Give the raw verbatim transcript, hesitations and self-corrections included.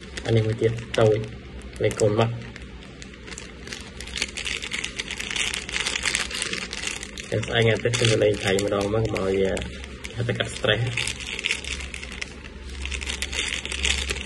anh em mới tiết tàu lấy cồn mặt anh em tiếp tục lên thầy mà đâu mất mọi tất cả stress